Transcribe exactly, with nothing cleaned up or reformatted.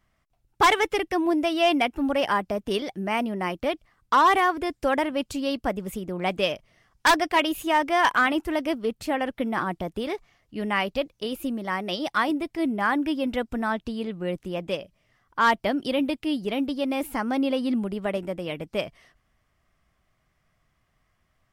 பருவத்திற்கு முந்தைய நட்பு முறை ஆட்டத்தில் மேன் யுனைடெட் ஆறாவது தொடர் வெற்றியை பதிவு செய்துள்ளது. ஆக கடைசியாக அனைத்துலக வெற்றியாளர் கிண்ண ஆட்டத்தில் யுனைடெட் ஏசி மிலானை ஐந்துக்கு நான்கு என்ற பெனால்டியில் வீழ்த்தியது. ஆட்டம் இரண்டுக்கு இரண்டு என சமநிலையில் முடிவடைந்ததை அடுத்து